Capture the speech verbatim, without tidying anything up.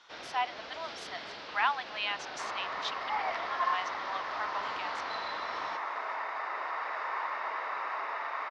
inside in the middle of the sentence and growlingly asked Snape if she couldn't economize and blow carbolic acid.